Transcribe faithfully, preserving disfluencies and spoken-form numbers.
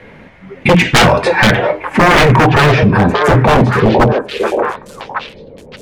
Each ballot had four incorporation and four points to record.